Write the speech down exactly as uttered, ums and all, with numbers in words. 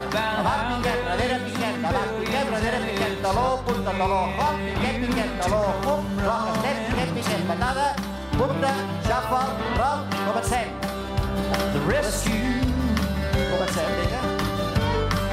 Va pingat, darrere pingat, davant pingat, darrere pingat, taló, punta, taló, hop, pingat, pingat, taló, pum, roc, estem, pingat, pingat, patada, punta, shuffle, roc, comencem. The rescue. Comencem, vinga.